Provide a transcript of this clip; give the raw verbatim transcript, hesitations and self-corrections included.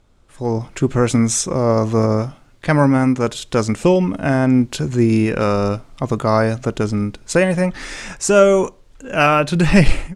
For two persons, uh, the cameraman that doesn't film and the uh, other guy that doesn't say anything. So uh, today